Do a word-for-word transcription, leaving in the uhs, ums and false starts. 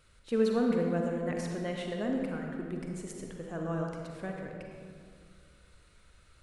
She was wondering whether an explanation of any kind would be consistent with her loyalty to Frederick.